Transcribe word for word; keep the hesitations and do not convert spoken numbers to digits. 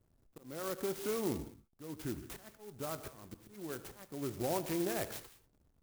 America soon. Go to tackle dot com to see where Tackle is launching next.